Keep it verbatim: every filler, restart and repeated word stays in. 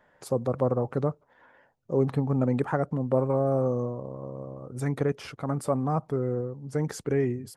تصدر بره وكده. ويمكن كنا بنجيب حاجات من بره، زنك ريتش، وكمان صنعت زنك سبراي